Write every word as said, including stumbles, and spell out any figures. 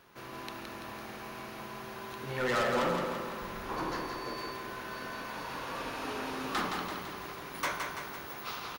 Here we are one.